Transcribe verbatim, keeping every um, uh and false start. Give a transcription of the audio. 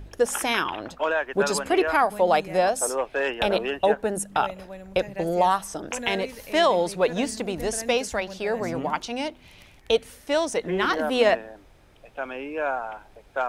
the sound, which is pretty powerful like this, and it opens up, it blossoms, and it fills what used to be this space right here where you're watching it, it fills it, not via